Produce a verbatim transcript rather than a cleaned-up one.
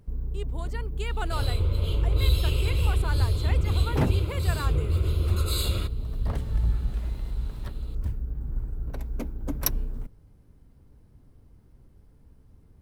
ई भोजन के बनौलै? एहिमे ततेक मसाला छै जे हमर जीभे जरा देत।